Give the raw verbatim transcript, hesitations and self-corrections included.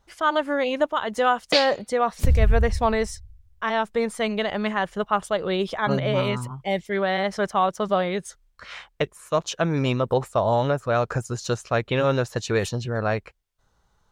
fan of her either, but I do have to do have to give her this one. Is I have been singing it in my head for the past like week, and oh, it wow. is everywhere, so it's hard to avoid. It's such a memeable song as well, because it's just like, you know, in those situations where like